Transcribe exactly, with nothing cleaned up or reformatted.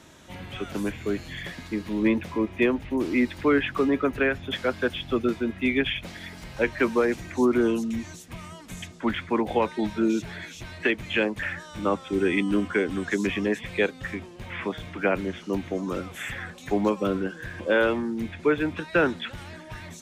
A pessoa também foi evoluindo com o tempo, e depois, quando encontrei essas cassetes todas antigas, acabei por, um, por expor o rótulo de tape junk na altura, e nunca, nunca imaginei sequer que fosse pegar nesse nome para uma, para uma banda. Um, depois, entretanto,